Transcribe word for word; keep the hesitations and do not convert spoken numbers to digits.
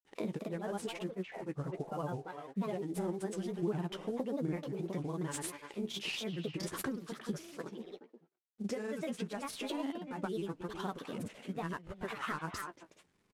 Does it suggest by the Republicans that perhaps